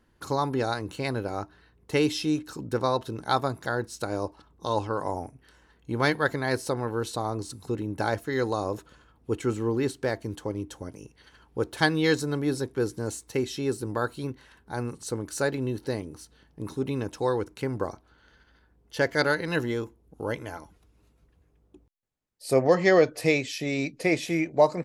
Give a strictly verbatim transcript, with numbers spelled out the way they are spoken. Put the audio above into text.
Colombia, and Canada, Tayshia developed an avant-garde style all her own. You might recognize some of her songs, including Die For Your Love, which was released back in twenty twenty. With ten years in the music business, Tayshia is embarking on some exciting new things, including a tour with Kimbra. Check out our interview right now. So we're here with Tayshia. Tayshia, welcome